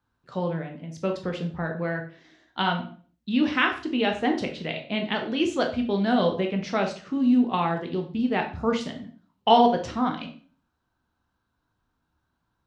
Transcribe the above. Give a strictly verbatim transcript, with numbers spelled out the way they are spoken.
stakeholder and, and spokesperson part where um, you have to be authentic today and at least let people know they can trust who you are, that you'll be that person all the time.